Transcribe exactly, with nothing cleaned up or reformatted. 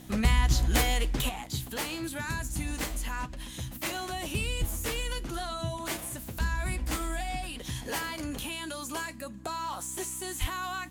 Match, let it catch, flames rise to the top. Feel the heat, see the glow, it's a fiery parade. Lighting candles like a boss, this is how I